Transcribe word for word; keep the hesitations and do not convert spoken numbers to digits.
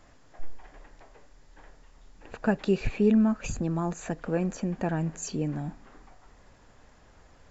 в каких фильмах снимался квентин тарантино